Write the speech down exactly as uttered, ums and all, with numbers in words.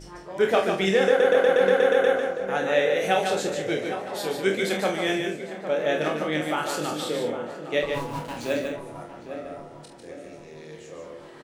Book up and be there. And uh, it helps us if you book. So bookings are coming in, but uh, they're not coming in fast enough. So get in.